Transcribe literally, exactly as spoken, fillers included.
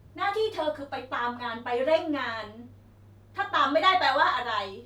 หน้าที่เธอคือไปตามงานไปเร่งงานถ้าตามไม่ได้แปลว่าอะไร